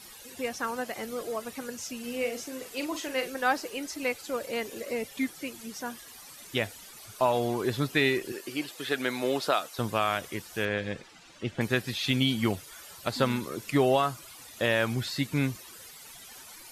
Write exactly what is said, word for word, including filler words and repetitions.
det jeg savner det andet ord, hvad kan man sige, sådan emotionel, men også intellektuel øh, dybde i sig. Ja, og jeg synes, det er helt specielt med Mozart, som var et, øh, et fantastisk geni jo, og som mm. gjorde øh, musikken